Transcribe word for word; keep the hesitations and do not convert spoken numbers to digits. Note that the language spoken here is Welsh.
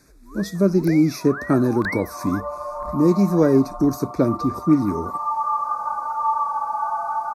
Os fyddi di eisiau panel o goffi, wnei di ddweud wrth y plant i chwilio.